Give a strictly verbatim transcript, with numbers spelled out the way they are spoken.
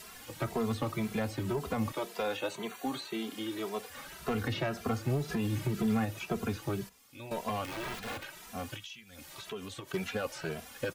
такой высокой инфляции? Вдруг там кто-то сейчас не в курсе или вот только сейчас проснулся и не понимает, что происходит? Ну, а, на мой взгляд, причины столь высокой инфляции – это